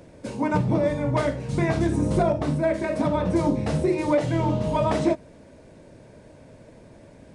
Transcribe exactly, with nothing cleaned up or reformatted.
When I put in the work, man, this is so berserk, that's how I do. See you at noon while I'm